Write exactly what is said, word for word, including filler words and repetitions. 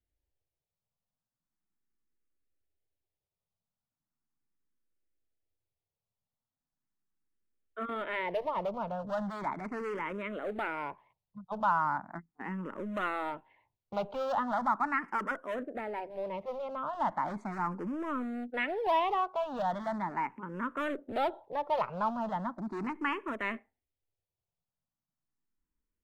Ờ, à đúng rồi đúng rồi, đâu quên ghi lại, để tôi ghi lại nha. Ăn lẩu bò, ăn lẩu bò, à, ăn lẩu bò. Mà chưa ăn lẩu bò có nắng ở, ở Đà Lạt mùa này tôi nghe nói là tại Sài Gòn cũng um, nắng quá đó, cái giờ đi lên Đà Lạt mà nó có đớt, nó có lạnh không hay là nó cũng chỉ mát mát thôi ta?